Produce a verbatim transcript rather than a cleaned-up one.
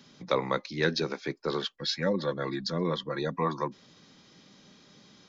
Del maquillatge d'efectes especials analitzant les variables del